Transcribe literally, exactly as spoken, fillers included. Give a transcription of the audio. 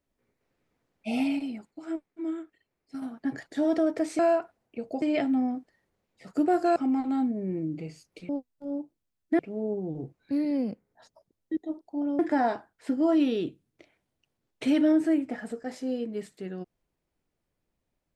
えー、横浜。そう、なんかちょうど私は横で、あの、職場が横浜なんですけど、なんかそううん。いうところ、なんかすごい定番すぎて恥ずかしいんですけど、